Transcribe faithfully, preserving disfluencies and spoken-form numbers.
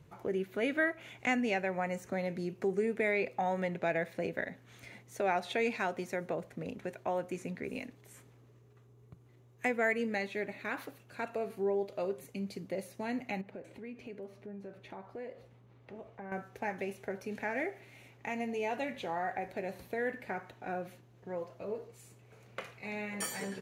chocolatey flavor, and the other one is going to be blueberry almond butter flavor. So I'll show you how these are both made with all of these ingredients. I've already measured half a cup of rolled oats into this one and put three tablespoons of chocolate uh, plant-based protein powder. And in the other jar, I put a third cup of rolled oats, and I'm